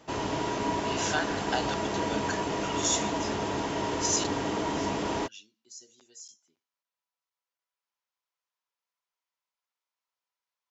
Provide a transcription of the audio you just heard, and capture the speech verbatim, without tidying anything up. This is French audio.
Les fans adoptent Buck tout de suite, ses énergie et sa vivacité.